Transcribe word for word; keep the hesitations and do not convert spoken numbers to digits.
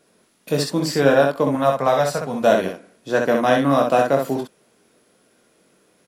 És considerat com una plaga secundària, ja que mai no ataca fusta.